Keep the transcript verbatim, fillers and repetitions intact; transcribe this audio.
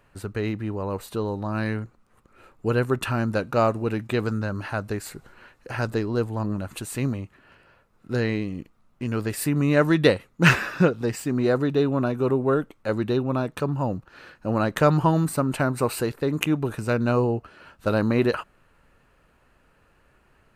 as a baby while I was still alive. Whatever time that God would have given them had they had they lived long enough to see me. They, you know, they see me every day. They see me every day when I go to work, every day when I come home. And when I come home, sometimes I'll say thank you because I know that I made it